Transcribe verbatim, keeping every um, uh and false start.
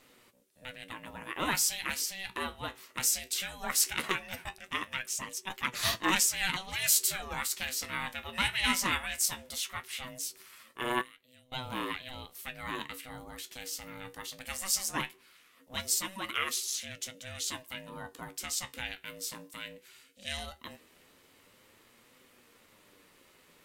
Maybe you don't know what I'm. Oh, I see. I see. Uh, what? I see two worst. That makes sense. Okay. I see at least two worst case scenario people. Maybe as I read some descriptions, uh, you will uh, you'll figure out if you're a worst case scenario person, because this is like when someone asks you to do something or participate in something, you. Um,